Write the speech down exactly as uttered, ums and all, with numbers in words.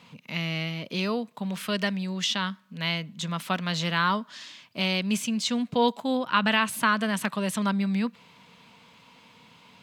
É, eu, como fã da Miúcha, né, de uma forma geral, é, me senti um pouco abraçada nessa coleção da Miu Miu.